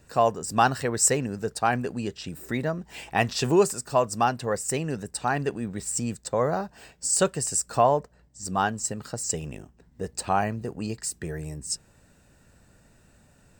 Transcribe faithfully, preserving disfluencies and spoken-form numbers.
called Zman Cheresenu, the time that we achieve freedom, and Shavuos is called Zman Torasenu, the time that we receive Torah. Sukkot is called Zman Simchasenu, the time that we experience